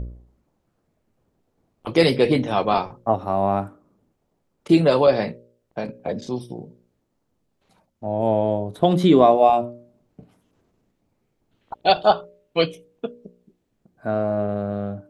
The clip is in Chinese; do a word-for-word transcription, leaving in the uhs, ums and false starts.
我给你一个 hint 好不好？哦，好啊。听了会很很很舒服。哦，充气娃娃。不，呃，